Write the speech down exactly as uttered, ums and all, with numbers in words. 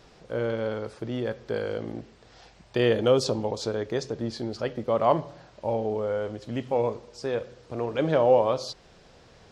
øh, fordi at øh, det er noget, som vores gæster de synes rigtig godt om. Og øh, hvis vi lige prøver at se på nogle af dem her over også.